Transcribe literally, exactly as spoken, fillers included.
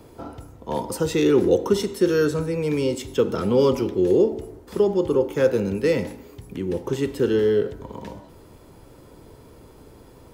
어, 사실 워크시트를 선생님이 직접 나누어주고 풀어보도록 해야 되는데 이 워크시트를 어,